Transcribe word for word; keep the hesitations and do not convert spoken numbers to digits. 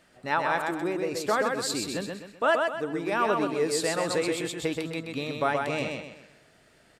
Now, after where they started the season, but the reality is San Jose is just taking it game by game.